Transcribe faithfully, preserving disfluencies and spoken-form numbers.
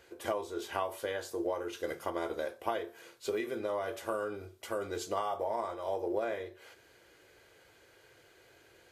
It tells us how fast the water is going to come out of that pipe. So even though I turn turn this knob on all the way,